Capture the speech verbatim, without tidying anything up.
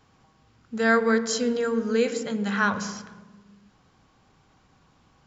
There were two new leaves in the house.